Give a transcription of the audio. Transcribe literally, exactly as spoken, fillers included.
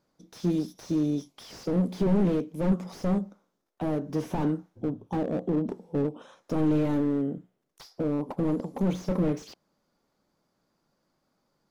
qui, qui, qui, sont, qui ont les vingt pour cent euh, de femmes au, en, au, au, dans les... Euh, au, comment, comment, je sais pas comment expliquer.